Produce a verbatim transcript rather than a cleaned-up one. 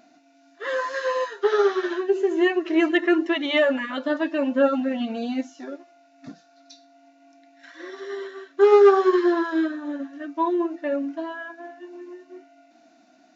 Vocês viram crise da cantoria, né? Eu tava cantando no início. Ah, é bom cantar.